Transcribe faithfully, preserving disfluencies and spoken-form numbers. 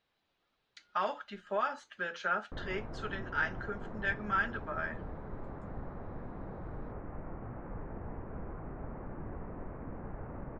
Auch die Forstwirtschaft trägt zu den Einkünften der Gemeinde bei.